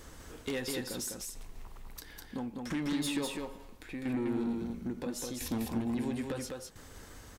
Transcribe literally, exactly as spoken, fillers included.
et elle se casse. Donc, donc plus bien sûr, plus le, le passif, donc le niveau du passif